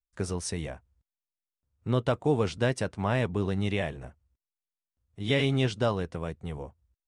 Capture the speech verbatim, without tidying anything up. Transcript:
— казался я. Но такого ждать от Мая было нереально. Я и не ждал этого от него.